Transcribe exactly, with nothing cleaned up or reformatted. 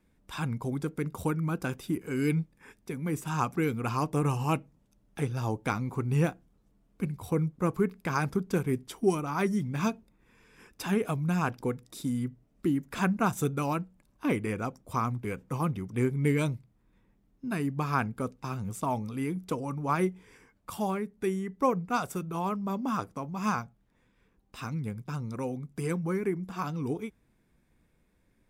ท่านคงจะเป็นคนมาจากที่อื่นจึงไม่ทราบเรื่องราวตลอดไอ้เหล่ากังคนเนี้ยเป็นคนประพฤติการทุจริตชั่วร้ายยิ่งนักใช้อำนาจกดขี่บีบคั้นราษฎรให้ได้รับความเดือดร้อนอยู่เนืองๆในบ้านก็ตั้งส่องเลี้ยงโจรไว้คอยตีปล้นราษฎรมามากต่อมากทั้งยังตั้งโรงเตรียมไว้ริมทางหลวงอีก